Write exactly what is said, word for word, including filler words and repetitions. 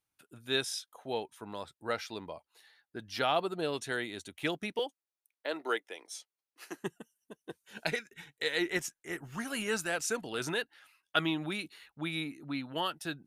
this quote from Rush Limbaugh. The job of the military is to kill people and break things. I, it's it really is that simple, isn't it? I mean, we we we want to